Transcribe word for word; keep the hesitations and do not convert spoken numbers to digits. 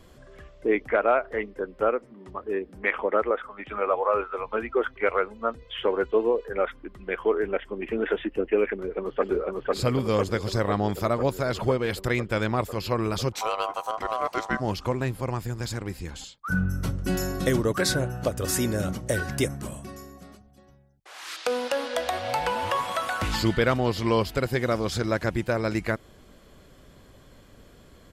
eh, cara a intentar eh, mejorar las condiciones laborales de los médicos, que redundan sobre todo en las mejor en las condiciones asistenciales que merecen nuestras nuestra Saludos de José Ramón Zaragoza. Es jueves treinta de marzo, son las ocho. Vamos con la información de servicios. Eurocasa patrocina El Tiempo. Superamos los trece grados en la capital Alicante.